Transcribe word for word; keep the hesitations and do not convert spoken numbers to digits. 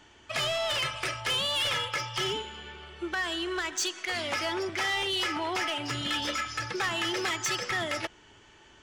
by माझी करंगळी मोडली, by माझी कर